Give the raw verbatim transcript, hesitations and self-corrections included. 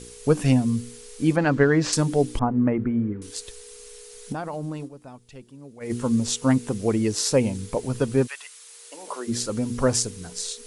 With him, even a very simple pun may be used, not only without taking away from the strength of what he is saying, but with a vivid increase of impressiveness.